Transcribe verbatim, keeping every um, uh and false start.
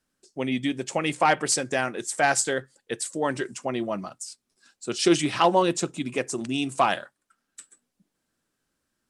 When you do the twenty-five percent down, it's faster. It's four hundred twenty-one months. So it shows you how long it took you to get to lean fire.